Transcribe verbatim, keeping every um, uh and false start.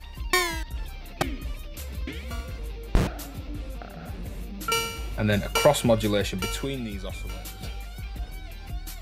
And then a cross modulation between these oscillators.